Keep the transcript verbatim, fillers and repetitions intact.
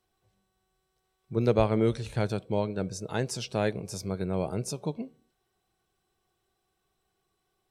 Wunderbare Möglichkeit, heute Morgen da ein bisschen einzusteigen und das mal genauer anzugucken.